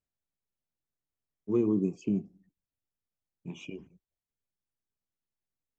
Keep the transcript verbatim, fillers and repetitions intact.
Oui, oui, bien sûr, bien sûr.